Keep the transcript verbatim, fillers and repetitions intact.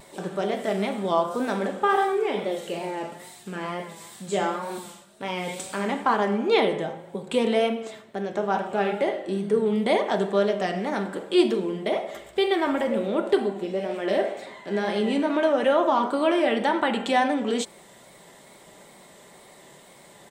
അതുപോലെ തന്നെ വാക്കും നമ്മൾ പറഞ്ഞെഴുതുക. ക്യാപ്, മാറ്റ്, ജാം, മാറ്റ്, അങ്ങനെ പറഞ്ഞെഴുതുക. ഓക്കെ അല്ലേ? അപ്പം ഇന്നത്തെ വർക്കായിട്ട് ഇതും ഉണ്ട്, അതുപോലെ തന്നെ നമുക്ക് ഇതും ഉണ്ട്. പിന്നെ നമ്മുടെ നോട്ട് ബുക്കിൽ നമ്മൾ ഇനി നമ്മൾ ഓരോ വാക്കുകൾ എഴുതാൻ പഠിക്കുകയെന്ന് ഇംഗ്ലീഷ്